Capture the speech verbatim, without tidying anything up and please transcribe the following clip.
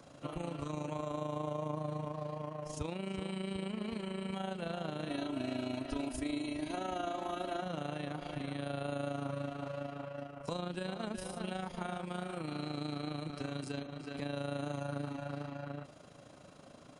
كبرى ثم لا يموت فيها ولا يحيا قد أفلح من تزكى